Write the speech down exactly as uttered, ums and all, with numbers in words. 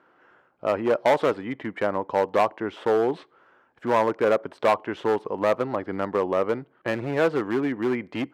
Uh, he also has a YouTube channel called Doctor Souls. If you want to look that up, it's Doctor Souls eleven, like the number eleven. And he has a really, really deep